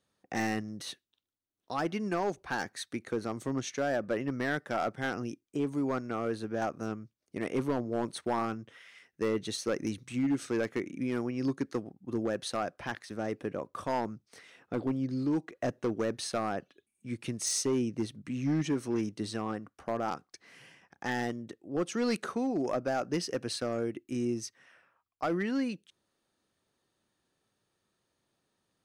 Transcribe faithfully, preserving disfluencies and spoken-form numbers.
And I didn't know of PAX because I'm from Australia, but in America, apparently everyone knows about them. You know, everyone wants one. They're just like these beautifully, like, you know, when you look at the the website, pax vapor dot com, like when you look at the website, you can see this beautifully designed product. And what's really cool about this episode is I really